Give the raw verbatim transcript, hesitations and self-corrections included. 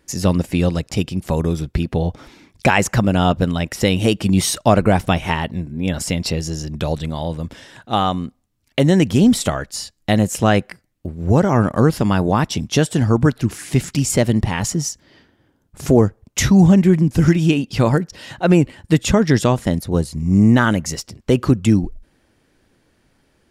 is on the field, like taking photos with people. Guys coming up and like saying, hey, can you autograph my hat? And, you know, Sanchez is indulging all of them. Um, and then the game starts, and it's like, what on earth am I watching? Justin Herbert threw fifty-seven passes for two hundred thirty-eight yards. I mean, the Chargers offense was non-existent. They could do